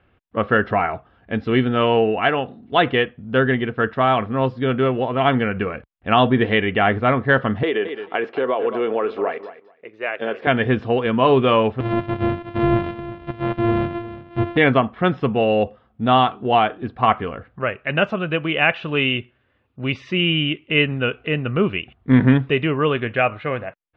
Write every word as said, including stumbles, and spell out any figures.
a fair trial. And so even though I don't like it, they're going to get a fair trial. And if no one else is going to do it, well, then I'm going to do it. And I'll be the hated guy because I don't care if I'm hated. I just care about doing what is right. Exactly. And that's kind of his whole M O, though. For stands on principle, not what is popular. Right. And that's something that we actually we see in the in the movie. Mm-hmm. They do a really good job of showing that.